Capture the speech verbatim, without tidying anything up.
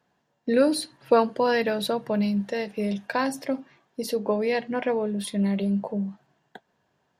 Luz fue un poderoso oponente de Fidel Castro y su gobierno revolucionario en Cuba.